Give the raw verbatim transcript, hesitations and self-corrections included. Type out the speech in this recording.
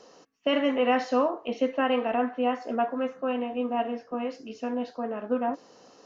Zer den eraso, ezetzaren garrantziaz, emakumezkoen egin beharrezkoez, gizonezkoen arduraz...